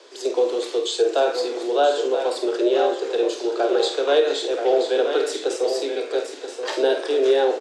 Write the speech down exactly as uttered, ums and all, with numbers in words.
Encontram-se todos sentados e acomodados. Numa próxima reunião tentaremos colocar mais cadeiras. É bom ver a participação cívica na reunião.